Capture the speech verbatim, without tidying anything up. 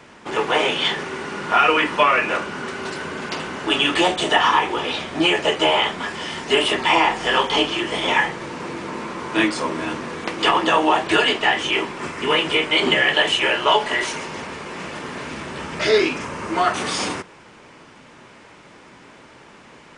The way. How do we find them? When you get to the highway, near the dam, there's a path that'll take you there. Thanks, old man. Don't know what good it does you. You ain't getting in there unless you're a locust. Hey, Marcus.